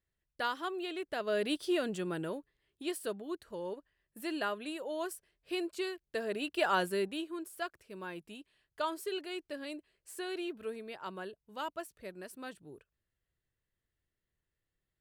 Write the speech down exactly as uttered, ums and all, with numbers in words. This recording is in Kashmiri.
تاہم، ییٚلہِ توٲریخی انجمنو یہِ ثوٚبوٗت ہوو زِ لاولی اوس ہندچہِ تحریک آزٲدی ہُنٛد سخت حمایتی، کونسل گٔیۍ تہنٛدۍ سٲری برٛونٛہِم عمل واپس پھِرنس مجبوٗر۔